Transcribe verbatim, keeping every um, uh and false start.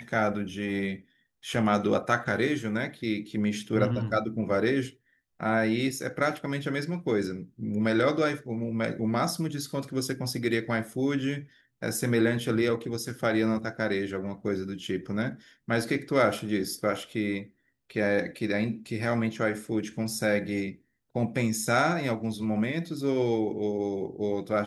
mercado de chamado atacarejo, né, que, que mistura Uhum. atacado com varejo, aí é praticamente a mesma coisa. O melhor do iFood, o me- o máximo de desconto que você conseguiria com o iFood é semelhante ali ao que você faria no atacarejo, alguma coisa do tipo, né? Mas o que que tu acha disso? Tu acha que que é que, ain- que realmente o iFood consegue compensar em alguns momentos ou, ou, ou tu